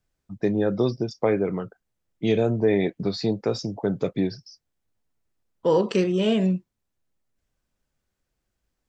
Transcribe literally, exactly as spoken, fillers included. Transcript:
Tenía dos de Spider-Man y eran de doscientas cincuenta piezas. Oh, qué bien.